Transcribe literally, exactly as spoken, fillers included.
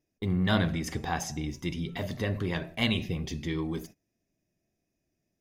In none of these capacities did he evidently have anything to do with